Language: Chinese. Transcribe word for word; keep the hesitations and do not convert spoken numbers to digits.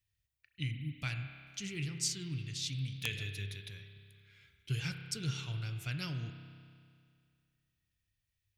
语般，就是有点像刺入你的心里。对对对对对，对他这个好难翻。那我